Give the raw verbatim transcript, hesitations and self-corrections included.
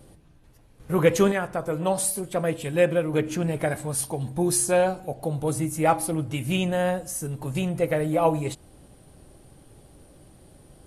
Rugăciunea Tatăl nostru, cea mai celebră rugăciune care a fost compusă, o compoziție absolut divină, sunt cuvinte care au ieșit